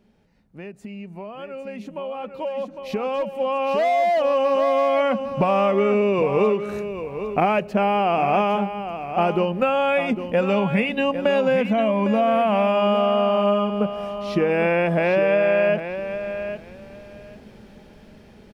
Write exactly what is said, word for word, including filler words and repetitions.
V'tivanu lishmoa kol shofar Baruch Atah Adonai Eloheinu melech haolam sheh